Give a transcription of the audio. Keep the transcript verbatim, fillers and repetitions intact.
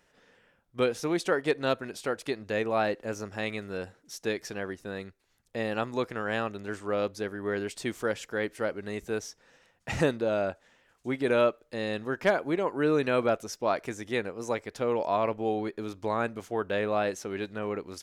But so we start getting up, and it starts getting daylight as I'm hanging the sticks and everything. And I'm looking around, and there's rubs everywhere. There's two fresh scrapes right beneath us. And uh, we get up, and we're kind of, we don't really know about the spot because, again, it was like a total audible. It was blind before daylight, so we didn't know what it was